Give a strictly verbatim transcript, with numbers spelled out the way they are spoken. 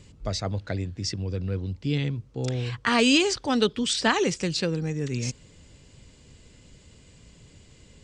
pasamos calientísimo de nuevo un tiempo. Ahí es cuando tú sales del show del mediodía.